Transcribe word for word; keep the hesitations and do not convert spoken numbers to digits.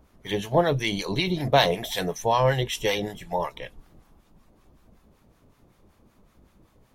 It is one of the leading banks in the foreign exchange market.